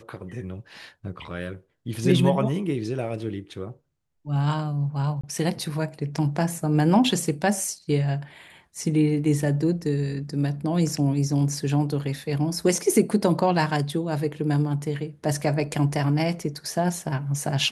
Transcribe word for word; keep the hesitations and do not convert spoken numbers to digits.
Encore des noms incroyables. Il faisait Mais le je me demande, morning et il faisait la radio libre, tu vois. waouh, waouh, c'est là que tu vois que le temps passe, hein. Maintenant, je ne sais pas si, euh, si les, les ados de, de maintenant, ils ont, ils ont ce genre de référence. Ou est-ce qu'ils écoutent encore la radio avec le même intérêt? Parce qu'avec Internet et tout ça, ça, ça a